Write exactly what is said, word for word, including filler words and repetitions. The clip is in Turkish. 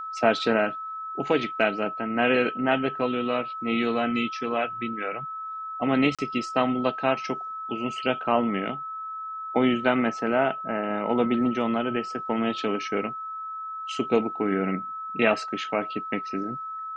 serçeler. Ufacıklar zaten. Nerede, nerede kalıyorlar, ne yiyorlar, ne içiyorlar bilmiyorum. Ama neyse ki İstanbul'da kar çok uzun süre kalmıyor. O yüzden mesela e, olabildiğince onlara destek olmaya çalışıyorum. Su kabı koyuyorum. Yaz kış fark etmeksizin.